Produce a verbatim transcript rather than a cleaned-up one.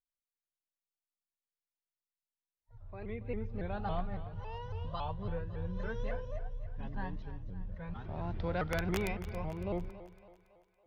मेरा नाम है बाबू राजेंद्र। क्या थोड़ा गर्मी है तो हम लोग